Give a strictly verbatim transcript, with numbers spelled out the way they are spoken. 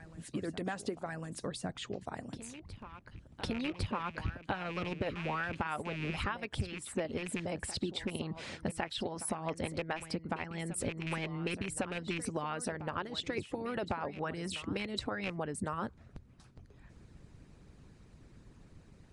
either domestic violence or sexual violence. Can you talk, uh, can you talk a little bit more about when you have a case that is mixed between a sexual assault and domestic violence, and when maybe some of these laws are not as straightforward about what is mandatory and what is not?